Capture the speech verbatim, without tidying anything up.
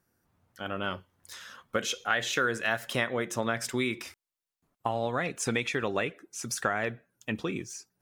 I don't know. But I sure as F can't wait till next week. All right. So make sure to like, subscribe, and please